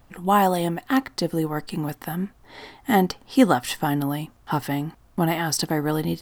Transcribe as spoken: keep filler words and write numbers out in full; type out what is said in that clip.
while I am actively working with them, and he left finally, huffing, when I asked if I really needed